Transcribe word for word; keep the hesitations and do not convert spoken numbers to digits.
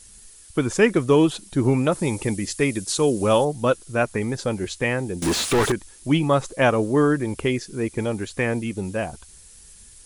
For the sake of those to whom nothing can be stated so well but that they misunderstand and distort it, we must add a word in case they can understand even that.